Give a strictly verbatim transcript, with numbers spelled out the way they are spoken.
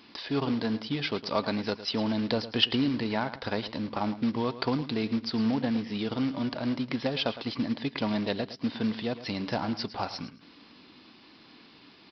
führenden Tierschutzorganisationen, das bestehende Jagdrecht in Brandenburg grundlegend zu modernisieren und an die gesellschaftlichen Entwicklungen der letzten fünf Jahrzehnte anzupassen.